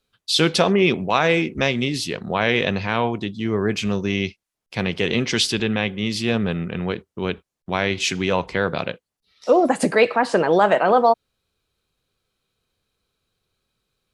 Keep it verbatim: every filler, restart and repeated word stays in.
So tell me, why magnesium? Why and how did you originally kind of get interested in magnesium, and, and what, what, why should we all care about it? Oh, that's a great question. I love it. I love all